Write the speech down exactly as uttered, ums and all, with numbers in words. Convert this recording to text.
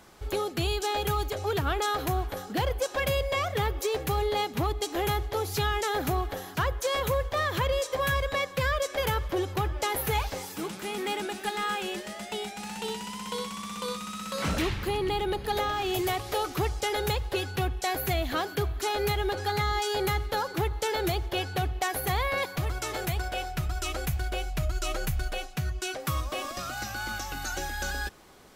क्यों देवे रोज उल्हाना हो, गर्ज पड़ी न राजी बोले बहुत घना तो शाना हो। अजय हुटा हरिद्वार में त्यार तेरा फुलकोटा से, दुख नरम कलाई दुख नरम कलाई ना तो घुटन में के टोटा से। हाँ दुख नरम कलाई ना तो घुटन में के टोटा से।